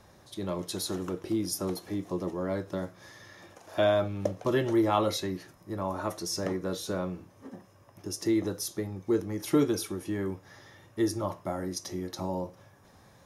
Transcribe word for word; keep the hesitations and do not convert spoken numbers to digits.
you know, to sort of appease those people that were out there. Um, but in reality, you know, I have to say that um, this tea that's been with me through this review is not Barry's tea at all.